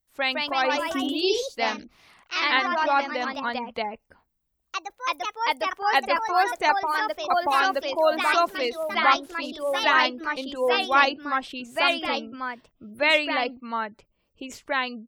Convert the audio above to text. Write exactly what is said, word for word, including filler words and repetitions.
Francois reached them and brought them on deck. At the first, at the first, at the first step upon the cold upon surface, the cold surface, Buck's feet sank into a white, mushy something, very like mud. Very like mud. He sprang